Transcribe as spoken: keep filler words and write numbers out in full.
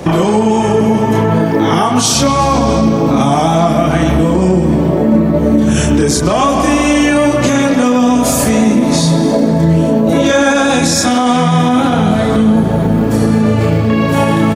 No, I'm sure I know there's nothing you cannot fix. Yes, I